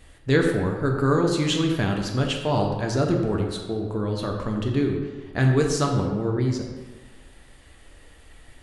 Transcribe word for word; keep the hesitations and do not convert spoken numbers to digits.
Therefore, her girls usually found as much fault as other boarding school girls are prone to do, and with somewhat more reason.